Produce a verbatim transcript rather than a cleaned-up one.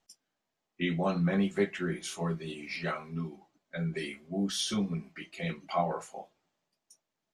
He won many victories for the Xiongnu, and the Wu Sун became powerful.